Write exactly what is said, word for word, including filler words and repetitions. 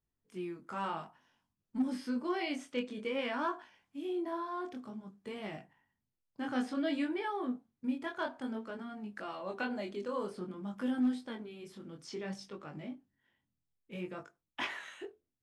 っていうか、もうすごい素敵で、あ、いいなーとか思って、なんかその夢を見たかったのか何かわかんないけど、その枕の下にそのチラシとかね、映画